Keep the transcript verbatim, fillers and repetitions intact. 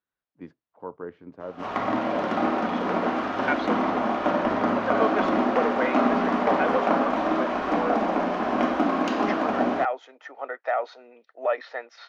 these corporations have. Absolutely. To focus what a way I was working with for two hundred thousand, two hundred thousand license